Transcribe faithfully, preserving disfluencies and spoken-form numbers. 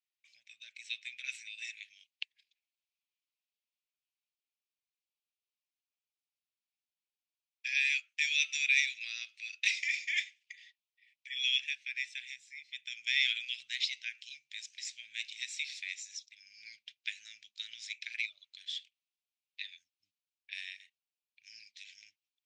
Por conta daqui só tem brasileiro, irmão. É, eu, eu adorei o mapa. Tem lá uma referência a Recife também, olha, o Nordeste tá aqui em peso, principalmente recifenses. Tem muito pernambucanos e cariocas. É, é, muitos, muitos.